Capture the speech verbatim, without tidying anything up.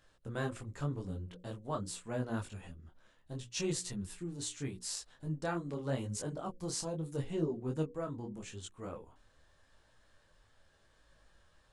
The man from Cumberland at once ran after him, and chased him through the streets, and down the lanes, and up the side of the hill where the bramble bushes grow.